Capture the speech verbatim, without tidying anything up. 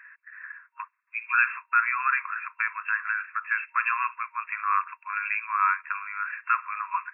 In quelle superiori, sapevo già inglese, francese, spagnolo, poi ho continuato poi in lingua anche all'università, poi una volta